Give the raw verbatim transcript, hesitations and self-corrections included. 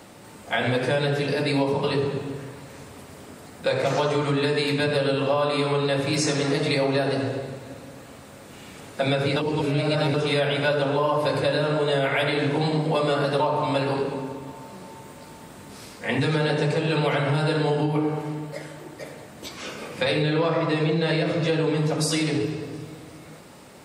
عن مكانة الأب وفضله. ذاك الرجل الذي بذل الغالي والنفيس من أجل أولاده. أما في أرض يا عباد الله فكلامنا عن الأم وما أدراكم ما الأم. عندما نتكلم عن هذا الموضوع فإن الواحد منا يخجل من تقصيره،